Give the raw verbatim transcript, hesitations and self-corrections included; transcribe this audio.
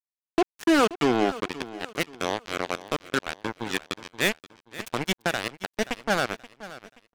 소프트웨어도 했죠. 여러 가지 서비스를 만들고 있었는데 전기차랑 색깔하는